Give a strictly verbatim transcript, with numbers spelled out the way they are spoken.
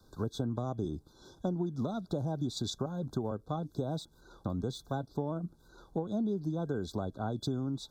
Rich and Bobby, and we'd love to have you subscribe to our podcast on this platform or any of the others like iTunes,